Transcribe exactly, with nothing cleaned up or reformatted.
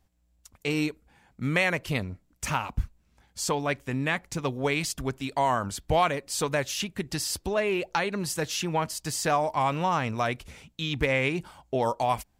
a mannequin top. So like the neck to the waist with the arms. Bought it so that she could display items that she wants to sell online, like eBay or off